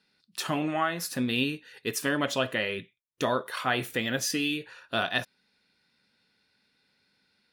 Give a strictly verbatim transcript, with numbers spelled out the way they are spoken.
tone-wise, to me, it's very much like a dark high fantasy uh